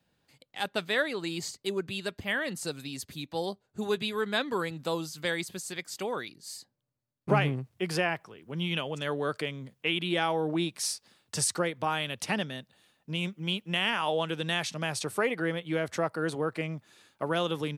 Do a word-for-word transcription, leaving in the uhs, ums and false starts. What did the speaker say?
At the very least, it would be the parents of these people who would be remembering those very specific stories. Right, mm-hmm. exactly. When you know when they're working eighty-hour weeks to scrape by in a tenement, now under the National Master Freight Agreement, you have truckers working a relatively